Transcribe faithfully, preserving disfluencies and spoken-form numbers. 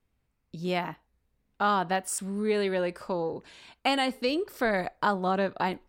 Yeah. Oh, that's really, really cool. And I think for a lot of, I,